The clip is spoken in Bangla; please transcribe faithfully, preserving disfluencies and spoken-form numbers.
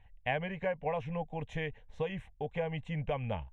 আমেরিকায় পড়াশুনো করছে সইফ, ওকে আমি চিনতাম না।